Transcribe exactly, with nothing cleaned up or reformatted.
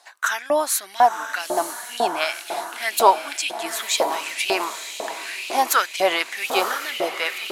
Carlos Maruka nam ine tenzo uji gisu shena yurim tenzo tere pyo yelana bebe